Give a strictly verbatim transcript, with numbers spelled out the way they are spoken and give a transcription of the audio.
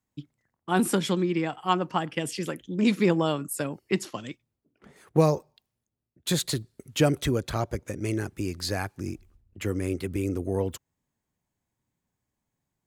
on social media, on the podcast. She's like, leave me alone. So it's funny. Well, just to jump to a topic that may not be exactly germane to being the world's